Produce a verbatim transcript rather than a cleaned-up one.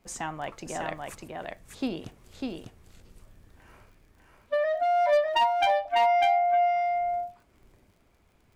sound like together. Sound like together. He, he.